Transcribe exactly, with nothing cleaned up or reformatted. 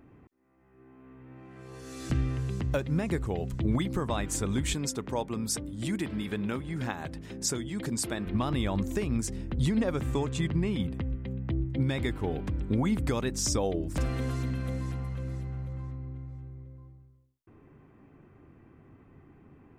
At Megacorp, we provide solutions to problems you didn't even know you had, so you can spend money on things you never thought you'd need. Megacorp, we've got it solved.